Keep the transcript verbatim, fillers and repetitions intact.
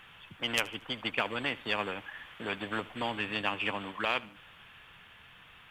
énergétique décarbonée, c'est-à-dire le, le développement des énergies renouvelables.